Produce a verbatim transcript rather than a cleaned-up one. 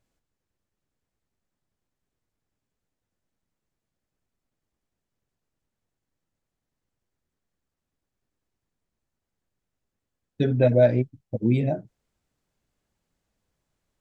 تبدأ بقى ايه تسويها.